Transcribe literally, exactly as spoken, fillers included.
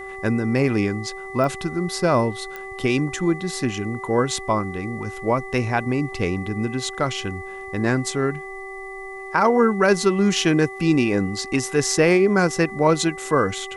and the Malians, left to themselves, came to a decision corresponding with what they had maintained in the discussion, and answered, "Our resolution, Athenians, is the same as it was at first.